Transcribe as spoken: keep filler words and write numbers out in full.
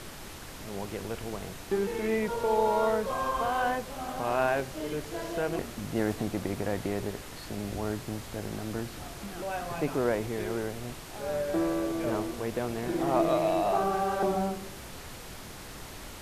And we'll get little Wayne. Two, three, four, five, five, six, seven. Do you ever think it'd be a good idea to sing words instead of numbers? No. I think we're right here. Are we right here? No, way down there. Uh,